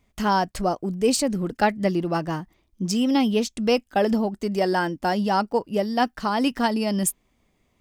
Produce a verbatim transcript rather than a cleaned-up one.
ಅರ್ಥ ಅಥ್ವಾ ಉದ್ದೇಶದ್ ಹುಡುಕಾಟ್ದಲ್ಲಿರುವಾಗ ಜೀವ್ನ ಎಷ್ಟ್ ಬೇಗ ಕಳ್ದ್‌ಹೋಗ್ತಿದ್ಯಲ್ಲ ಅಂತ ಯಾಕೋ ಎಲ್ಲ ಖಾಲಿ ಖಾಲಿ ಅನ್ನಿಸ್ತ್.